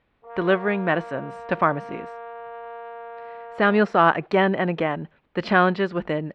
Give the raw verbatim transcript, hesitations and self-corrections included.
delivering medicines to pharmacies. Samuel saw again and again the challenges within